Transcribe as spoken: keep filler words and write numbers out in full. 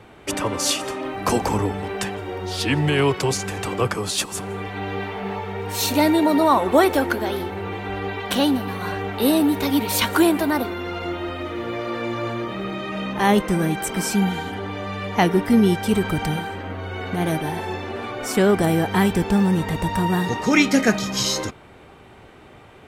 魂と心を持って神明を賭して戦う所存。知らぬ者は覚えておくがいい。ケイの名は永遠にたぎる灼炎となる。愛とは慈しみ育み生きることならば、生涯を愛と共に戦わん。誇り高き騎士と